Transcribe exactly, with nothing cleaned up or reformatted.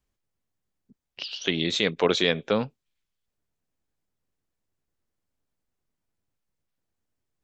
Sí, cien por ciento.